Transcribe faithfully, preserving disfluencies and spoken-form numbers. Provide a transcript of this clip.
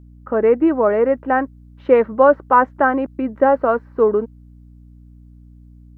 खरेदी वळेरेंतल्यान Chef Boss pasta आनी पिझ्झा सॉस सोडून